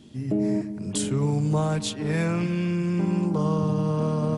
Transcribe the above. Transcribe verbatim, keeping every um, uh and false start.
Too much in love.